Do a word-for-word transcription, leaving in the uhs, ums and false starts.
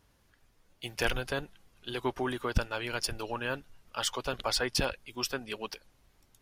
Interneten, leku publikoetan nabigatzen dugunean, askotan pasahitza ikusten digute.